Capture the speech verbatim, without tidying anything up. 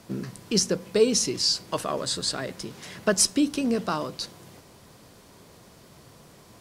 is the basis of our society. But speaking about